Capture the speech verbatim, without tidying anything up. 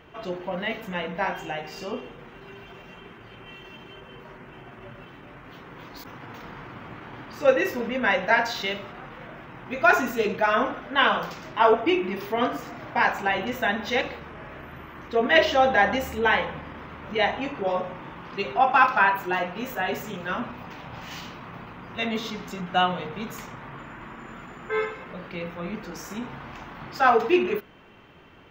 to connect my dart like so. So this will be my dart shape. Because it's a gown, now I will pick the front part like this and check to make sure that this line, they are equal. The upper part like this, I see now. Let me shift it down a bit, okay, for you to see. So I will pick the